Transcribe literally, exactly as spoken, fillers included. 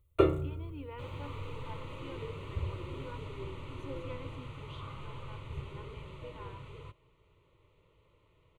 Tiene diversas instalaciones deportivas y sociales, incluyendo una piscina temperada.